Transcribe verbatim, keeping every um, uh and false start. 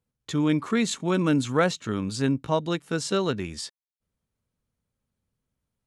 to increase women's restrooms in public facilities.